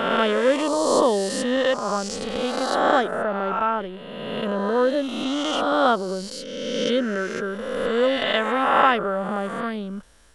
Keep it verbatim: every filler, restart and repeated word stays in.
My original soul on take its flight from my body, and a northern malevolence, it nurtured, thrilled every fiber of my frame.